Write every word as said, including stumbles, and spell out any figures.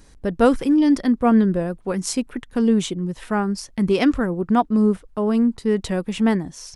but both England and Brandenburg were in secret collusion with France, and the Emperor would not move owing to the Turkish menace.